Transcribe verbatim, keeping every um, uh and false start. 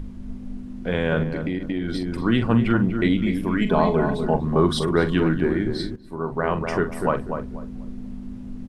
and it is three hundred eighty-three dollars on most regular days for a round-trip flight.